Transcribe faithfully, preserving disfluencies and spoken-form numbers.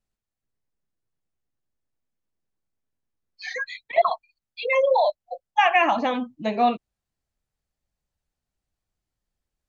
没有，应该是我我大概好像能够